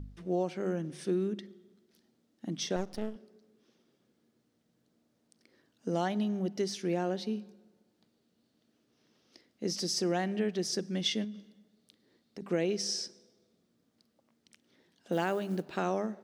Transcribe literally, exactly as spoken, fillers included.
water and food and shelter. Aligning with this reality is the surrender, the submission, the grace, allowing the power